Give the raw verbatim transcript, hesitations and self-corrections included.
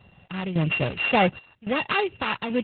audiences. So what I thought I would